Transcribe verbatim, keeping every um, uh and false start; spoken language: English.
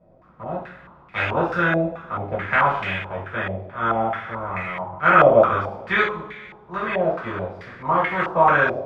What? I listen, I'm compassionate, I think. Uh, I don't know. I don't know about this. Dude, let me ask you this. My first thought is,